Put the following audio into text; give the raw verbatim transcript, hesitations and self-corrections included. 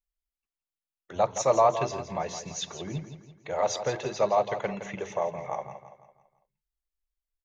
Blattsalate sind meistens grün, geraspelte Salate können viele Farben haben.